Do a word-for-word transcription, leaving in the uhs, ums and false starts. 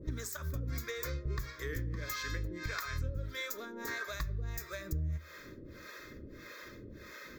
Me suffering, baby. Yeah, she make me cry. Tell me why, why, why, why, why.